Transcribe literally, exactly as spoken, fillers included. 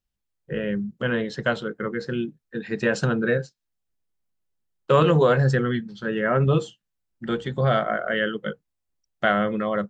Eh, bueno, en ese caso, creo que es el, el G T A San Andreas. Todos los jugadores hacían lo mismo. O sea, llegaban dos, dos chicos a, a- allá al local, pagaban una hora.